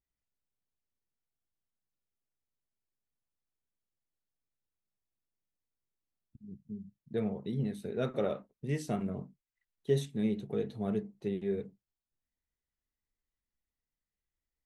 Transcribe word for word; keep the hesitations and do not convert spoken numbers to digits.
うん。でもいいね、それ。だから、富士山の景色のいいところで泊まるっていう